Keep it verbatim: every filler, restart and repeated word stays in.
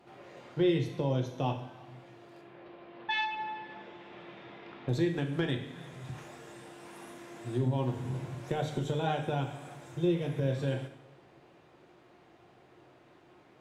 viisitoista. Ja sinne meni. Juhon käskyssä lähdetään liikenteeseen.